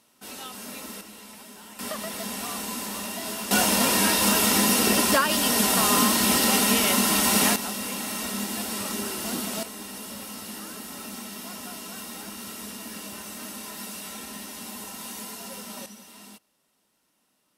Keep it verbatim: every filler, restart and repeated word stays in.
Dining car.